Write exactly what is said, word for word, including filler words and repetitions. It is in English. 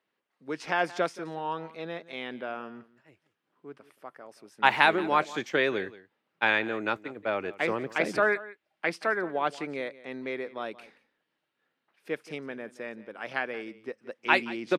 which has Justin Long in it, and um, who the fuck else was in it? I haven't watched the trailer, and I know nothing about it, so I, I'm excited. I started, I started watching it and made it like fifteen minutes in, but I had a the A D H D I, the